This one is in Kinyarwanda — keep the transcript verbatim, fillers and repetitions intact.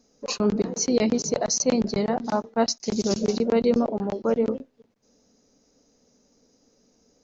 Mucumbitsi yahise asengera abapasiteri babiri barimo umugore we